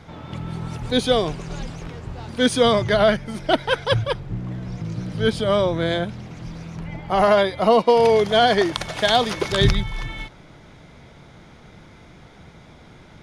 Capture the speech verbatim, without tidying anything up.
Fish on. Fish on, guys. Fish on, man. All right. Oh, nice. Cali, baby.